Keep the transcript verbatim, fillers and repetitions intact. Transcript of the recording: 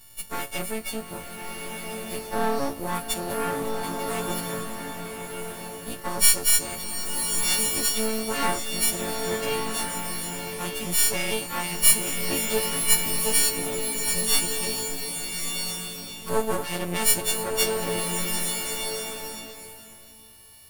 Every people, they all walk to the room by the time. He also said, she is doing well considering her age. I can say I have seen a big difference in this school since she came. Bobo had a message for children.